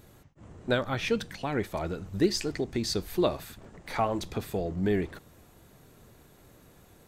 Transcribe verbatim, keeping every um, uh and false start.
Now, I should clarify that this little piece of fluff can't perform miracles.